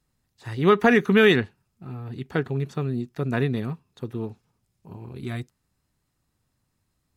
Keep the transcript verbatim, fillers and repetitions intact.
자, 이월 팔일 금요일 어, 이팔 독립선언이 있던 날이네요. 저도 어, 이 아이